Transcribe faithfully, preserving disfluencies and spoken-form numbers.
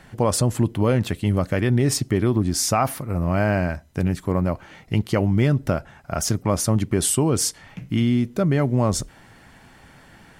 População flutuante aqui em Vacaria, nesse período de safra, não é, Tenente Coronel, em que aumenta a circulação de pessoas e também algumas